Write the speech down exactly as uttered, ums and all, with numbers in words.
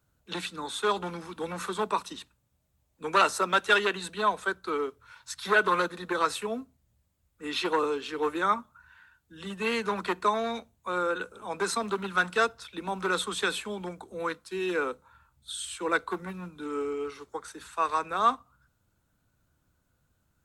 les financeurs dont nous, dont nous faisons partie. Donc voilà, ça matérialise bien en fait euh, ce qu'il y a dans la délibération, et j'y, re, j'y reviens. L'idée donc étant, euh, en décembre deux mille vingt-quatre, les membres de l'association donc ont été euh, sur la commune de, je crois que c'est Farana,